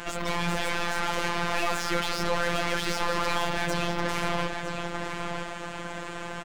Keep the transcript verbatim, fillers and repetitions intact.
Yoshi story, Yoshi story.